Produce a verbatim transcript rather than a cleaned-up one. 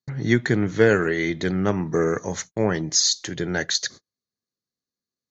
You can vary the number of points to the next